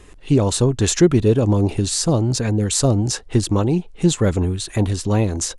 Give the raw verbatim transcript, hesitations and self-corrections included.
He also distributed among his sons and their sons his money, his revenues, and his lands.